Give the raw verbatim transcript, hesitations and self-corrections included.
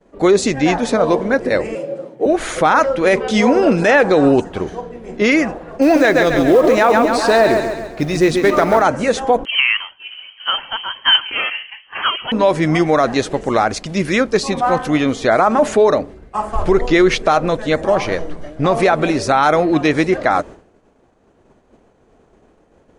Coincidir do senador Pimentel. O fato é que um nega o outro. E um negando o outro em algo muito sério, que diz respeito a moradias populares. nove mil moradias populares que deveriam ter sido construídas no Ceará não foram, porque o Estado não tinha projeto. Não viabilizaram o dever de casa.